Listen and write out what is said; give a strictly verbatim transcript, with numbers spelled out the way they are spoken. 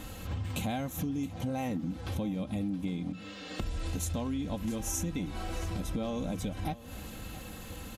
Carefully plan for your endgame, the story of your city, as well as your app